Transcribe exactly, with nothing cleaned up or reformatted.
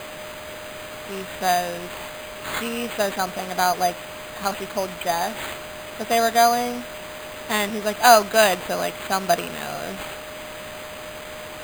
he says, she says something about, like, how she told Jess that they were going, and he's like, oh, good, so, like, somebody knows.